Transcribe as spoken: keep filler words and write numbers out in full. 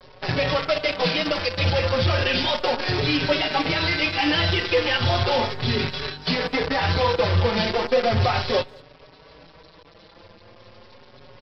Mejor vete corriendo que tengo el control remoto y voy a cambiarle de canal y es que me agoto. Sí, sí es que te agoto, con algo te da en paso.